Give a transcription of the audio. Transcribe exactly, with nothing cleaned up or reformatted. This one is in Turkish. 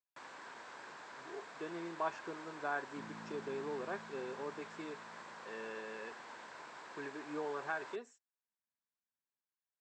Bu dönemin başkanının verdiği bütçeye dayalı olarak e, oradaki e, kulübe üye olan herkes